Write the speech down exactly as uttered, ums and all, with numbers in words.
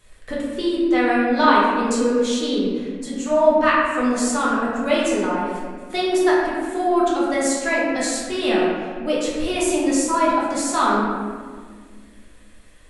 could feed their own life into a machine to draw back from the sun a greater life, things that could forge of their strength a spear which, piercing the side of the sun,